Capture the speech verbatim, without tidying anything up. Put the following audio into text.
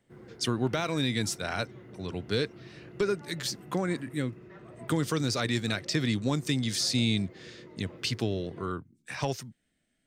So we're, we're battling against that a little bit. But going, you know, going further in this idea of inactivity, one thing you've seen, you know, people or health